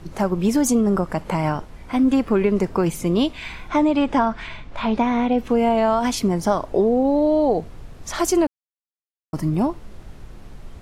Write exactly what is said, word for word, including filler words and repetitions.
하고 미소 짓는 것 같아요. 한디 볼륨 듣고 있으니 하늘이 더 달달해 보여요 하시면서 오 사진을 거든요.